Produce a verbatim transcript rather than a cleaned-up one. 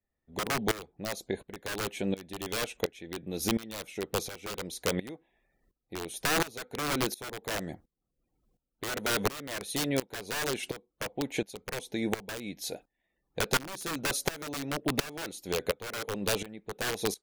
грубую, наспех приколоченную деревяшку, очевидно заменявшую пассажирам скамью, и устало закрыла лицо руками. Первое время Арсению казалось, что попутчица просто его боится. Эта мысль доставила ему удовольствие, которое он даже не пытался